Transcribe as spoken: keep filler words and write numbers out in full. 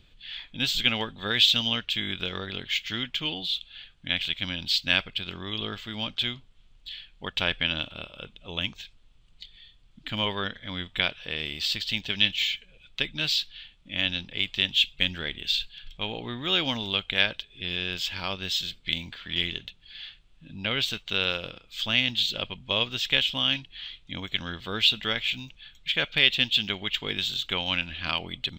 And this is going to work very similar to the regular extrude tools. We can actually come in and snap it to the ruler if we want to, or type in a, a, a length. Come over and we've got a sixteenth of an inch thickness and an eighth inch bend radius. But what we really want to look at is how this is being created. Notice that the flange is up above the sketch line. You know, we can reverse the direction. We just got to pay attention to which way this is going and how we dimension.